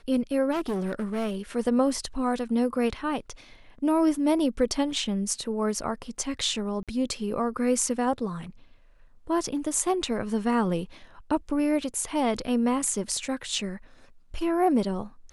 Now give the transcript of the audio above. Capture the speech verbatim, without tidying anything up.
in irregular array, for the most part of no great height, nor with many pretensions towards architectural beauty or grace of outline. But in the center of the valley upreared its head a massive structure, pyramidal,